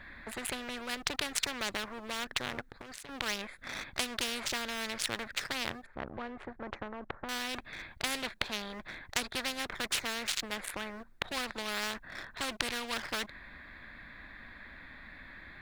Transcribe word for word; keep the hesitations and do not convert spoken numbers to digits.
As Amy leant against her mother, who locked her in a close embrace and gazed on her in a sort of trance, at once of maternal pride and of pain, at giving up her cherished nestling. Poor Laura, how bitter were her